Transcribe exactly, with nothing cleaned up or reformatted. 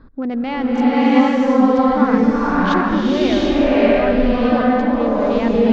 When a man is accused of his crime, should beware of regarding the court to pay the damages.